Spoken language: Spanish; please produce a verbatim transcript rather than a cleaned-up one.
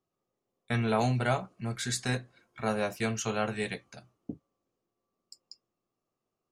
En la umbra no existe radiación solar directa.